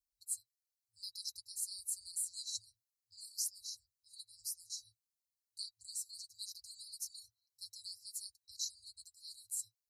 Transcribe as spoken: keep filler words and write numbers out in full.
Но то, что касается нас лично, мы услышим в любом случае. Так происходит между двумя людьми, которые хотят о чем-либо договориться.